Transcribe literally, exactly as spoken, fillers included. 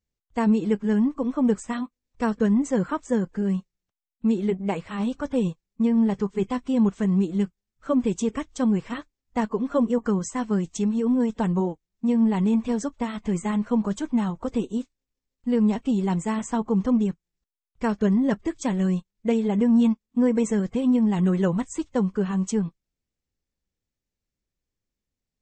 Ta mị lực lớn cũng không được sao? Cao Tuấn giờ khóc giờ cười. Mị lực đại khái có thể, nhưng là thuộc về ta kia một phần mị lực, không thể chia cắt cho người khác, ta cũng không yêu cầu xa vời chiếm hữu ngươi toàn bộ, nhưng là nên theo giúp ta thời gian không có chút nào có thể ít. Lương Nhã Kỳ làm ra sau cùng thông điệp. Cao Tuấn lập tức trả lời, đây là đương nhiên, ngươi bây giờ thế nhưng là nồi lẩu mắt xích tổng cửa hàng trưởng.